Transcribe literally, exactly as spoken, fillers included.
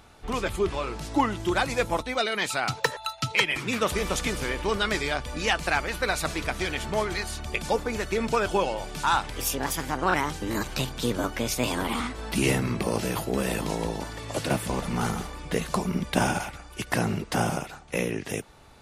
Club de Fútbol Cultural y Deportiva Leonesa. En el mil doscientos quince de tu onda media y a través de las aplicaciones móviles de Cope y de Tiempo de Juego. Ah, y si vas a Zamora, no te equivoques de hora. Tiempo de Juego. Otra forma de contar y cantar el deporte.